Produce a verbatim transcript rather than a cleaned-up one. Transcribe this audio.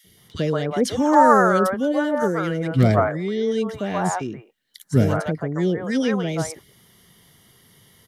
play like it's horror, it's whatever, you know, like right. really classy. So right. it's like a really, really nice